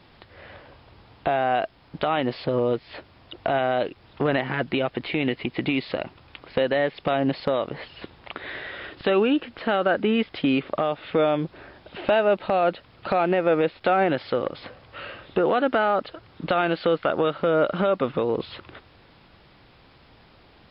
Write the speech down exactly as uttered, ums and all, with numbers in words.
uh, dinosaurs uh, when it had the opportunity to do so. So there's Spinosaurus. So we can tell that these teeth are from theropod carnivorous dinosaurs. But what about dinosaurs that were her herbivores?